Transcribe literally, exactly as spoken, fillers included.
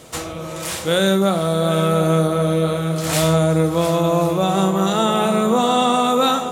ببر اربابم اربابم